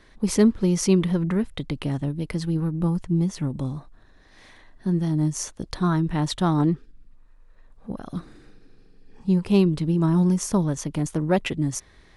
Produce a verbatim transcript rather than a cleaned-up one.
We simply seemed to have drifted together because we were both miserable. And then as the time passed on, well, you came to be my only solace against the wretchedness